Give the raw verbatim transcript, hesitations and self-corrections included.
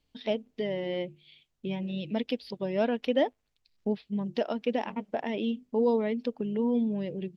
خد آه، يعني مركب صغيرة كده، وفي منطقة كده قعد بقى ايه هو وعيلته كلهم و-